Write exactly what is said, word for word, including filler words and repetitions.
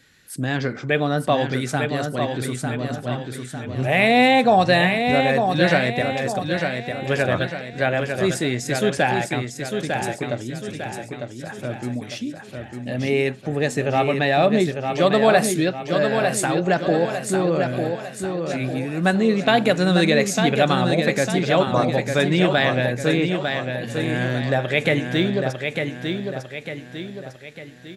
Je suis bien content de ne pas avoir payé cent piastres pour aller plus au cinéma. Bien content. Là, j'aurais perdu. Là, j'aurais perdu. J'aurais C'est sûr que ça coûte rien. Ça fait un peu moins chier. Mais pour vrai, c'est vraiment le meilleur. Mais j'ai hâte de voir la suite. J'ai hâte de voir la suite. Ça ouvre la porte. Ça ouvre la porte. Maintenant, il paraît que Gardien de la Galaxie est vraiment bon. Fait que j'ai hâte de revenir vers de la vraie qualité. La vraie qualité. La vraie qualité.